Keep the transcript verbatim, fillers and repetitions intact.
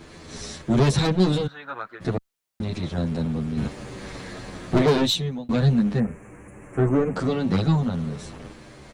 우리의 삶의 우선순위가 바뀔 때 일이 일어난다는 겁니다. 우리가 열심히 뭔가를 했는데 결국에는 그거는 내가 원하는 거였어.